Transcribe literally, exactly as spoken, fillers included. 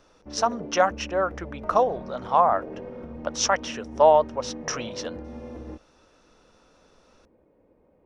Some judged her to be cold and hard, but such a thought was treason.